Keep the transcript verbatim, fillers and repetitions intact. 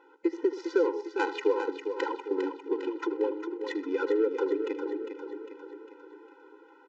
Is this so? Asked Robin, doubtfully, looking from one to the other of the Lincoln.